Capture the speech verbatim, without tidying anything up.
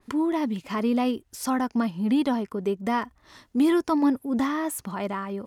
बुढा भिखारीलाई सडकमा हिँडिरहेको देख्दा मेरो त मन उदास भएर आयो।